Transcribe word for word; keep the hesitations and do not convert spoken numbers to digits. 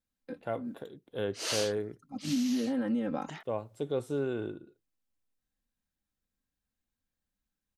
卡卡呃卡，卡布里也太难念了吧？对啊，这个是